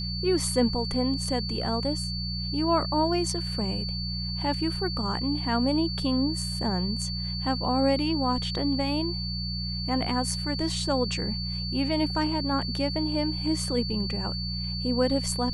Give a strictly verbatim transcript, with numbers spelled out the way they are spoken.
"You simpleton," said the eldest, "you are always afraid. Have you forgotten how many kings' sons have already watched in vain? And as for this soldier, even if I had not given him his sleeping draught, he would have slept